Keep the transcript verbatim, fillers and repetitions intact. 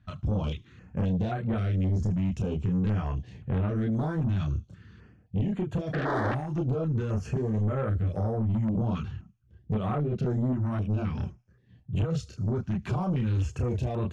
that point, and that guy needs to be taken down. And I remind them, you can talk about all the gun deaths here in America all you want, but I will tell you right now, just with the communist totality